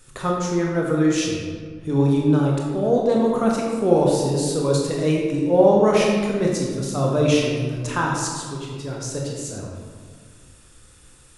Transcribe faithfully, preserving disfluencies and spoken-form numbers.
Country and Revolution, who will unite all democratic forces so as to aid the All-Russian Committee for Salvation in the tasks which it has set itself.